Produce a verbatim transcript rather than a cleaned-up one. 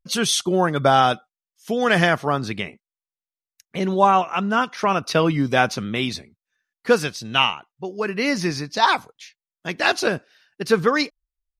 are scoring about four and a half runs a game. And while I'm not trying to tell you that's amazing, because it's not, but what it is, is it's average. Like that's a, it's a very